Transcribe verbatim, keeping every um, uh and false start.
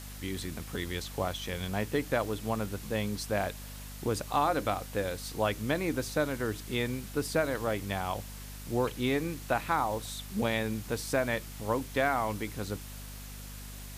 using the previous question. And I think that was one of the things that was odd about this. Like, many of the senators in the Senate right now were in the House when the Senate broke down because of